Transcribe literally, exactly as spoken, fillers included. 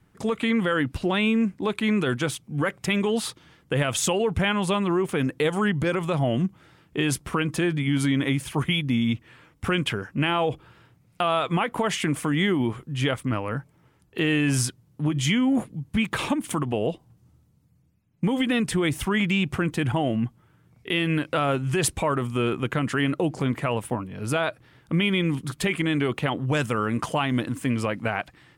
looking, very plain looking. They're just rectangles. They have solar panels on the roof, and every bit of the home is printed using a three D printer. Now, uh, my question for you, Jeff Miller, is would you be comfortable moving into a three D printed home in uh, this part of the, the country, in Oakland, California? Is that, meaning taking into account weather and climate and things like that,